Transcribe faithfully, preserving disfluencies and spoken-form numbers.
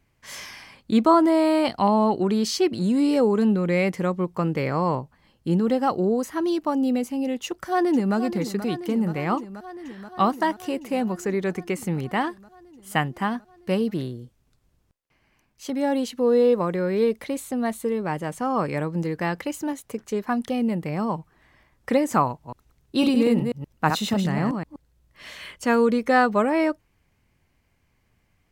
이번에 어, 우리 십이 위에 오른 노래 들어볼 건데요. 이 노래가 오오삼이 번님의 생일을 축하하는 음악이 될 수도 있겠는데요. 어사 키트의 목소리로 듣겠습니다. 산타 베이비. 십이월 이십오일 월요일 크리스마스를 맞아서 여러분들과 크리스마스 특집 함께 했는데요. 그래서 일 위는 맞추셨나요? 자, 우리가 머라이어